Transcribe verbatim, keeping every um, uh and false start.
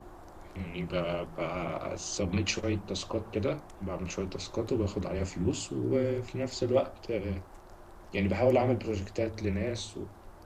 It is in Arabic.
يعني بسبميت شوية تاسكات كده، بعمل شوية تاسكات وباخد عليها فلوس، وفي نفس الوقت آه، يعني بحاول أعمل بروجكتات لناس